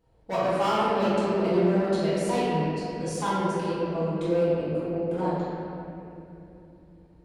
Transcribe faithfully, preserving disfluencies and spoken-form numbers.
What the father might do in a moment of excitement, the son was capable of doing in cold blood.